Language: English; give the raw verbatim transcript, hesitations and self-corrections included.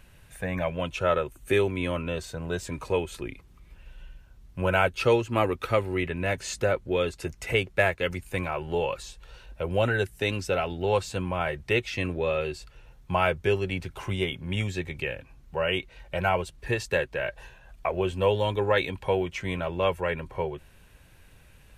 thing. I want y'all to feel me on this and listen closely. When I chose my recovery, the next step was to take back everything I lost. And one of the things that I lost in my addiction was my ability to create music again, right? And I was pissed at that. I was no longer writing poetry, and I love writing poetry.